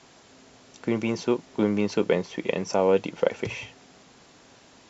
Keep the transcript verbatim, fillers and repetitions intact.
Green Bean Soup Green Bean Soup and Sweet and Sour Deep Fried Fish